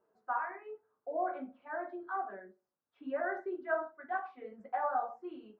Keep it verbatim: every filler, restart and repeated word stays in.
inspiring or encouraging others. Kiera C. Jones Productions, L L C